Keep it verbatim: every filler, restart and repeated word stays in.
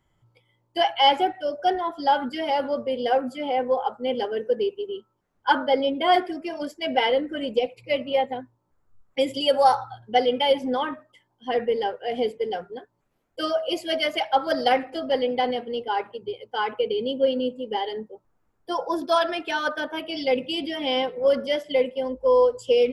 तो as a token of love जो है वो बिलव्ड जो है वो अपने लवर को देती थी। अब बेलिंडा क्योंकि उसने बैरन को रिजेक्ट कर दिया था, इसलिए वो Belinda is not her beloved his beloved ना, तो इस वजह से अब वो लड़ तो बेलिंडा ने अपनी कार्ड की कार्ड के देनी कोई नहीं थी बैरन को। तो उस दौर में क्या होता था कि लड़के जो हैं वो जस्ट लड़कियों को छेड़